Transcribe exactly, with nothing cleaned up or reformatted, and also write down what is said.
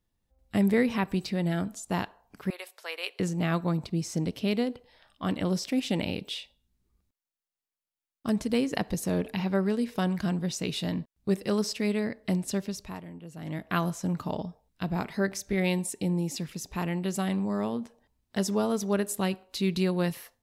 I'm very happy to announce that Creative Playdate is now going to be syndicated on Illustration Age. On today's episode, I have a really fun conversation with illustrator and surface pattern designer Allison Cole about her experience in the surface pattern design world, as well as what it's like to deal with